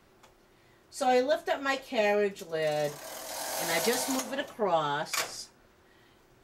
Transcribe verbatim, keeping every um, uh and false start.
So I lift up my carriage lid and I just move it across,